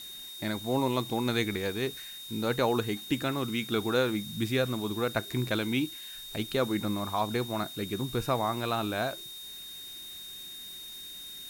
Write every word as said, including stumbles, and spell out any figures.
எனக்கு போகணும்லாம் தோணுனதே கிடையாது. இந்த வாட்டி அவ்வளோ ஹெக்டிக்கான ஒரு வீக்கில் கூட பிஸியாக இருந்தபோது கூட டக்குன்னு கிளம்பி ஐக்கியா போயிட்டு வந்தோம். ஒரு ஹாஃப் டே போனேன். லைக் எதுவும் பெருசாக வாங்கலாம் இல்லை,